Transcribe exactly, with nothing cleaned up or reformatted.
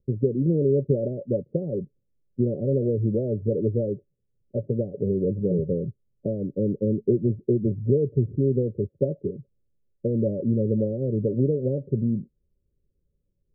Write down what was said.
is that even when he went to that, that side, you know, I don't know where he was, but it was like, I forgot where he was, where there. Um, and, and it was it was good to hear their perspective and, uh, you know, the morality, but we don't want to be